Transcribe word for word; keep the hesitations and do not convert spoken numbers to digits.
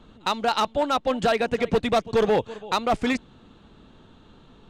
আমরা আপন আপন জায়গা থেকে প্রতিবাদ করব। আমরা ফিলিস্তিন